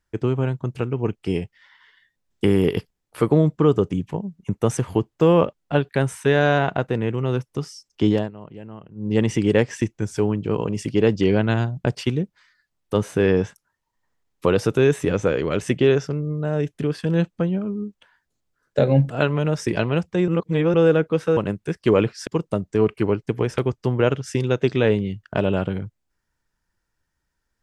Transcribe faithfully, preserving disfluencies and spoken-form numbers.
que tuve para encontrarlo porque eh, fue como un prototipo. Entonces justo alcancé a, a tener uno de estos que ya no, ya no, ya ni siquiera existen según yo, o ni siquiera llegan a, a Chile. Entonces, por eso te decía, o sea, igual si quieres una distribución en español, Está con- al menos sí, al menos te ha ido lo, me iba lo de la cosa de componentes, que igual es importante porque igual te puedes acostumbrar sin la tecla ñ a la larga.